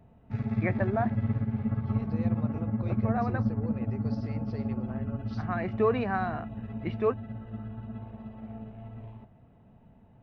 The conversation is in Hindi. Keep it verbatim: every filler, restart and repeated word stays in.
क्या चल रहा है ये तो यार, मतलब कोई थोड़ा मतलब वो नहीं, देखो सीन सही नहीं बनाया इन्होंने। हाँ स्टोरी, हाँ स्टोरी